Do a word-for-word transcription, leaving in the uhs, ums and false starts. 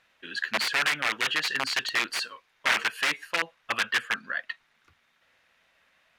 concerning religious institutes or the faithful of a different rite.